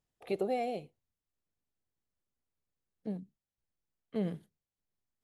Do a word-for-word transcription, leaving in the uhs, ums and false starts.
기도 해. 응, 응.